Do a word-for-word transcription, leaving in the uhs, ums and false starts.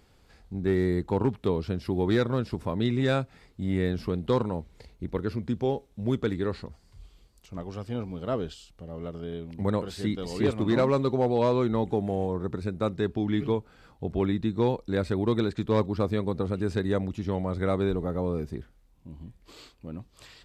de corruptos en su gobierno, en su familia y en su entorno, y porque es un tipo muy peligroso. Son acusaciones muy graves para hablar de un bueno, presidente si, del gobierno. Si estuviera ¿no? hablando como abogado y no como representante público sí. o político, le aseguro que el escrito de acusación contra Sánchez sería muchísimo más grave de lo que acabo de decir. Uh-huh. Bueno,